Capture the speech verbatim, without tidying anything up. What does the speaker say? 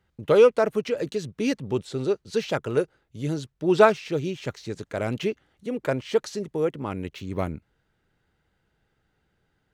دۄیو طرفو چھِ أکِس بِہِتھ بُدھ سٕنٛزٕ زٕ شکلہٕ یِہنٛز پوٗزا شٲہی شخصیژٕ کران چھِ، یم کنشک سٕنٛدۍ پٲٹھۍ ماننہٕ چھِ یِوان۔